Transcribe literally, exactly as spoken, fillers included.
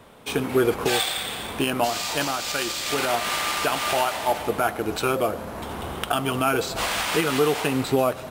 with, of course, the M R T splitter dump pipe off the back of the turbo. Um, you'll notice even little things like